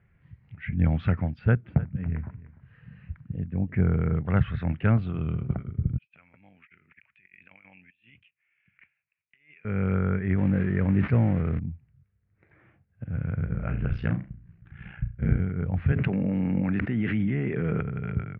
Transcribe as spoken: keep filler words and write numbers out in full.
Je suis né en cinquante-sept, et, et donc euh, voilà, soixante-quinze, euh, c'était un moment où j'écoutais énormément de musique, et, euh, et, on a, et en étant euh, euh, alsacien, euh, en fait, on, on était irrigué euh,